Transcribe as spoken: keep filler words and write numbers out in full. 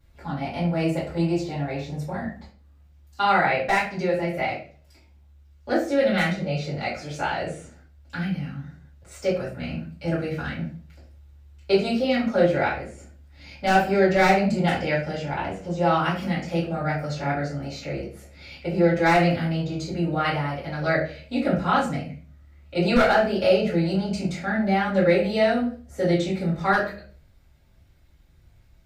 on it in ways that previous generations weren't. All right, back to do as I say. Let's do an imagination exercise. I know. Stick with me. It'll be fine. If you can, close your eyes. Now, if you are driving, do not dare close your eyes, because y'all, I cannot take more reckless drivers on these streets. If you are driving, I need you to be wide-eyed and alert. You can pause me. If you are of the age where you need to turn down the radio so that you can park